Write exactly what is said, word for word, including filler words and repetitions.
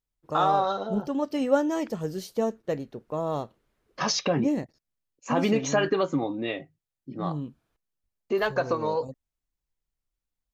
か、もとあもと言わないと外してあったりとか、あ、確かに。ね、サビ抜きされですよね。てますもんね、今。うん。で、なんかその、そう、